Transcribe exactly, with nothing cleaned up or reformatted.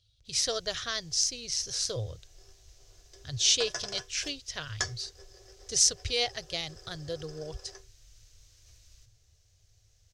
He saw the hand seize the sword and, shaking it three times, disappear again under the water.